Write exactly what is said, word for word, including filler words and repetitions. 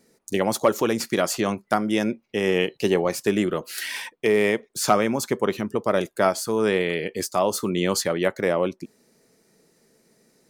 digamos, cuál fue la inspiración también eh, que llevó a este libro. Eh, sabemos que, por ejemplo, para el caso de Estados Unidos se había creado el